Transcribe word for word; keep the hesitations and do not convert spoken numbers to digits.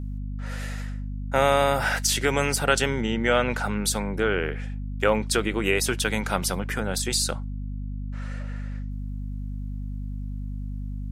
아, 지금은 사라진 미묘한 감성들, 영적이고 예술적인 감성을 표현할 수 있어.